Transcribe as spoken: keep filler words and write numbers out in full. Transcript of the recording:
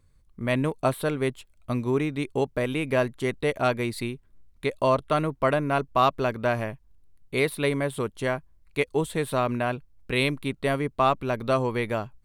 ਮੈਨੂੰ ਅਸਲ ਵਿਚ ਅੰਗੂਰੀ ਦੀ ਉਹ ਪਹਿਲੀ ਗੱਲ ਚੇਤੇ ਆ ਗਈ ਸੀ ਕਿ ਔਰਤਾਂ ਨੂੰ ਪੜ੍ਹਨ ਨਾਲ ਪਾਪ ਲੱਗਦਾ ਹੈ, ਇਸ ਲਈ ਮੈਂ ਸੋਚਿਆ ਕਿ ਉਸ ਹਿਸਾਬ ਨਾਲ ਪ੍ਰੇਮ ਕੀਤਿਆਂ ਵੀ ਪਾਪ ਲੱਗਦਾ ਹੋਵੇਗਾ.